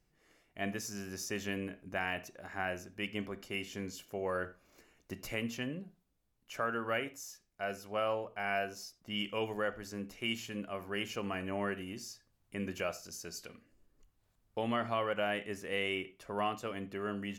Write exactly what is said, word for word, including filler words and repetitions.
And this is a decision that has big implications for detention, charter rights, as well as the overrepresentation of racial minorities in the justice system. Omar Haradai is a Toronto and Durham Regional